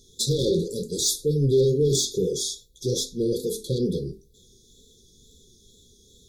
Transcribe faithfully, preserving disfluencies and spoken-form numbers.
Turn at the Springdale Racecourse, just north of Camden.